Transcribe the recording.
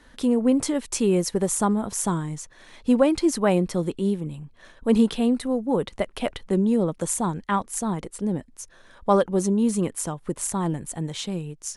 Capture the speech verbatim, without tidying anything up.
Making a winter of tears with a summer of sighs, he went his way until the evening, when he came to a wood that kept the mule of the sun outside its limits, while it was amusing itself with silence and the shades.